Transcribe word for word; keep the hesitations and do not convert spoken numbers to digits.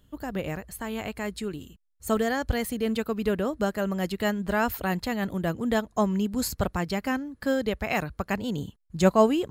K B R, saya Eka Juli. Saudara Presiden Joko Widodo bakal mengajukan draft rancangan undang-undang Omnibus Perpajakan ke D P R pekan ini. Jokowi